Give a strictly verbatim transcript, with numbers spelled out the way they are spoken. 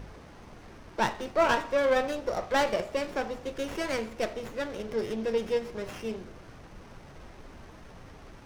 But people are still running to apply that same sophistication and skepticism into intelligence machines.